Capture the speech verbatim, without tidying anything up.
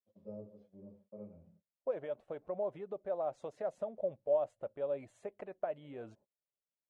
O evento foi promovido pela associação composta pelas secretarias